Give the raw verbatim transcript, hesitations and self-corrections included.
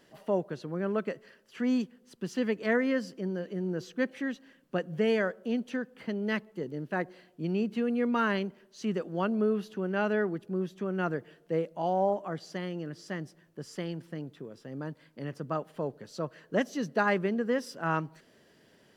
focus. And we're going to look at three specific areas in the in the Scriptures, but they are interconnected. In fact, you need to, in your mind, see that one moves to another, which moves to another. They all are saying, in a sense, the same thing to us. Amen? And it's about focus. So let's just dive into this. Um,